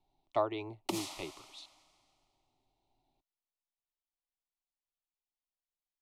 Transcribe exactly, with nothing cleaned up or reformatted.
Starting newspapers.